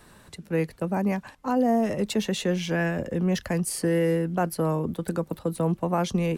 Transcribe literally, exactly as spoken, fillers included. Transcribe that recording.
projektowania, ale cieszę się, że mieszkańcy bardzo do tego podchodzą poważnie